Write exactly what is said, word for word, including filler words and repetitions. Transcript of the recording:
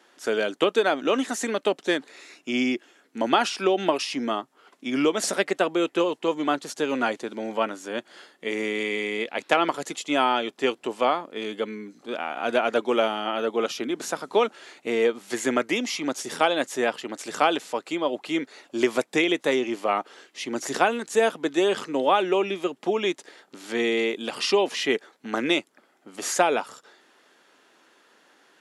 על טוטנהאם, לא נכנסים לטופ עשר, היא ממש לא מרשימה, היא לא משחקת הרבה יותר טוב ממנצ'סטר יונייטד במובן הזה, הייתה לה מחצית שנייה יותר טובה, גם עד, עד, הגול, עד הגול השני בסך הכל, וזה מדהים שהיא מצליחה לנצח, שהיא מצליחה לפרקים ארוכים לבטל את היריבה, שהיא מצליחה לנצח בדרך נורא לא ליברפולית, ולחשוב שמנה וסלח,